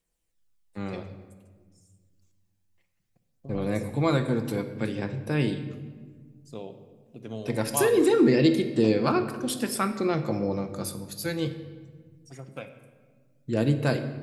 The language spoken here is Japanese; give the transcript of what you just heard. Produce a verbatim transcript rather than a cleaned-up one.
うん。でもね、ここまで来るとやっぱりやりたい。そう。でも、てか、普通まあ、に全部やりきって、ワークとしてちゃんとなんかもうなんかその普通にさせたい。やりたい。